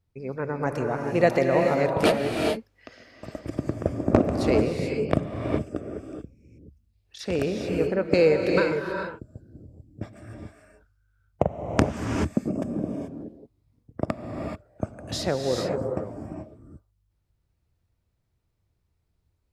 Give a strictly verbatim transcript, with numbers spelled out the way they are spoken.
Sí, una normativa. Míratelo, a ver qué. Sí, sí, yo creo que... ma- Seguro.